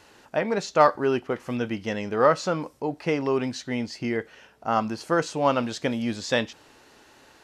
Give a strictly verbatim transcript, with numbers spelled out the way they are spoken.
I'm going to start really quick from the beginning. There are some okay loading screens here. Um, this first one I'm just going to use essentially